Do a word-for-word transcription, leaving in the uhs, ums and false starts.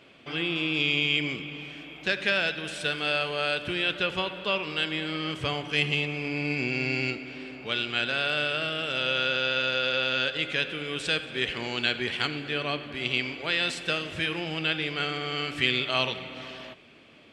عظيم تكاد السماوات يتفطرن من فوقهن والملائكة يسبحون بحمد ربهم ويستغفرون لمن في الأرض